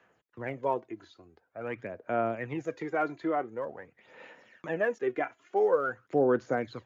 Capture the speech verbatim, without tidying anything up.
Rangvald Igsund. I like that. Uh, and he's a two thousand two out of Norway. And then they've got four forwards signed so